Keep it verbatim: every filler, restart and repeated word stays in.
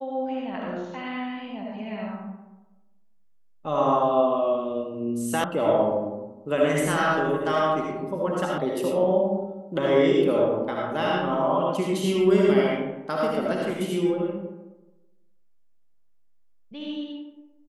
hay là ở xa hay là thế nào? Ờ, Sao kiểu gần hay xa đối với tao thì cũng không quan trọng, cái chỗ đấy kiểu cảm giác nó chill chill ấy mày, tao thích cảm giác chill chill ấy. Đi